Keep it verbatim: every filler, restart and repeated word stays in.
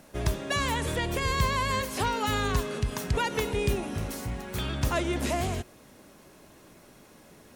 Are you paying?